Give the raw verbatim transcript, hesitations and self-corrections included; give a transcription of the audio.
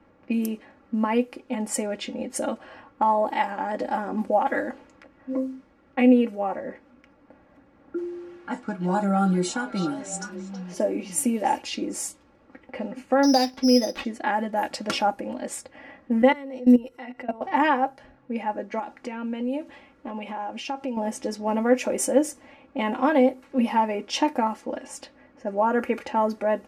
the mic and say what you need. So I'll add um, water. I need water. I put water on your shopping list. So you see that she's confirmed back to me that she's added that to the shopping list. Then in the Echo app, we have a drop-down menu, and we have shopping list as one of our choices. And on it, we have a check-off list. So water, paper towels, bread,